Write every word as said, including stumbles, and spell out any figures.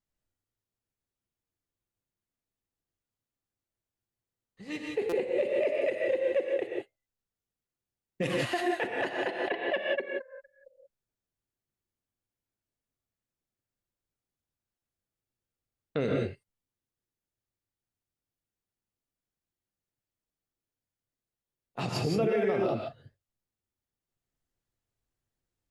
うんうん。あ、そんなレベルなんだ。